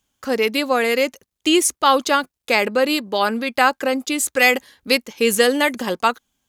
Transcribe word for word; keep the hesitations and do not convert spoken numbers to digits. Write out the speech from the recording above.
खरेदी वळेरेंत तीस पाउचां Cadbury Bournvita crunchy spread with hazelnut घालपाक